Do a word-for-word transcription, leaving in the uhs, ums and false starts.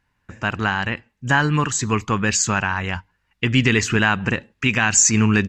A parlare, Dalmor si voltò verso Araya e vide le sue labbra piegarsi in un